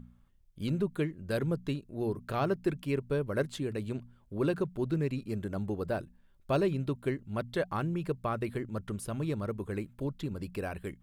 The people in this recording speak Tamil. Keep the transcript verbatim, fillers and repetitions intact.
இந்துக்கள் தர்மத்தை ஓர் காலத்திற்கேற்ப வளர்ச்சியடையும் உலகப் பொதுநெறி என்று நம்புவதால், பல இந்துக்கள் மற்ற ஆன்மீகப் பாதைகள் மற்றும் சமய மரபுகளை போற்றி மதிக்கிறார்கள்.